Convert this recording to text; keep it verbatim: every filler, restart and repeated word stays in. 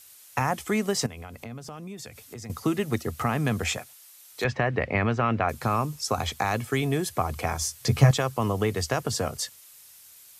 Ad-free listening on Amazon Music is included with your Prime membership. Just head to amazon.com slash ad-free news podcasts to catch up on the latest episodes.